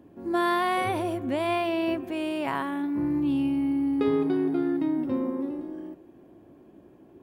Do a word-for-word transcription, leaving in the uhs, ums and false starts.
my baby on you.